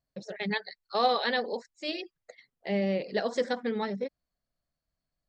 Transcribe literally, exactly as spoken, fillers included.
بصراحة إن أنا اه أنا وأختي. آه لا، أختي تخاف من المية.